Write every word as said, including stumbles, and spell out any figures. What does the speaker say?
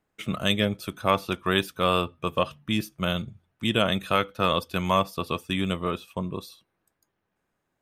Eingang zu Castle Grayskull bewacht Beast Man, wieder ein Charakter aus dem Masters of the Universe Fundus.